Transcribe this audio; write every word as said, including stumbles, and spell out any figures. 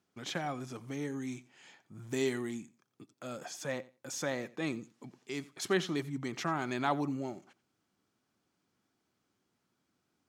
a child is a very, very uh, sad, a sad thing, if, especially if you've been trying. And I wouldn't want